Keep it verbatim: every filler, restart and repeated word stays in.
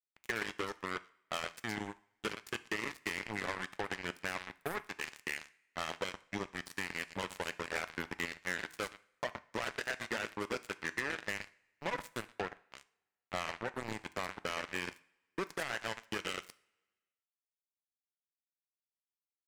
carries over uh, to the, today's game. We are recording this now before today's game, uh, but you'll be seeing it most likely after the game here. So uh, glad to have you guys with us if you're here. And most importantly, uh, what we need to talk about is this guy helped get us